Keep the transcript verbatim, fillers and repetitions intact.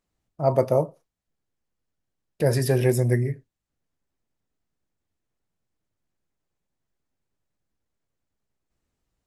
आप बताओ, कैसी चल रही है जिंदगी।